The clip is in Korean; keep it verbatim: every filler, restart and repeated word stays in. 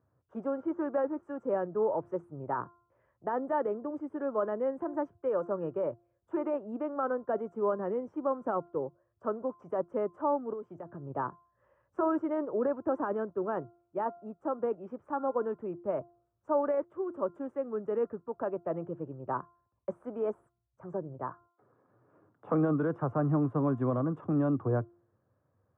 기존 시술별 횟수 제한도 없앴습니다. 난자 냉동 시술을 원하는 삼, 사십 대 여성에게 최대 이백만 원까지 지원하는 시범사업도 전국 지자체 처음으로 시작합니다. 서울시는 올해부터 사 년 동안 약 이천백이십삼억 원을 투입해 서울의 초저출생 문제를 극복하겠다는 계획입니다. 에스비에스 장선입니다. 청년들의 자산 형성을 지원하는 청년 도약